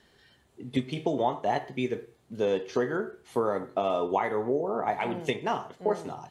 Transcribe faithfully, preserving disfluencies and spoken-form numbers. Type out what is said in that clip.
Do people want that to be the the trigger for a, a wider war? I, I would mm. think not. Of course mm. not.